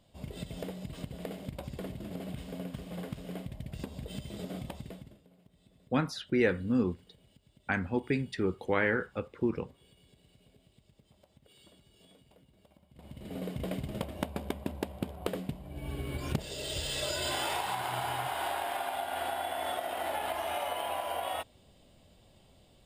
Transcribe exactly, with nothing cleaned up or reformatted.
Once we have moved, I'm hoping to acquire a poodle.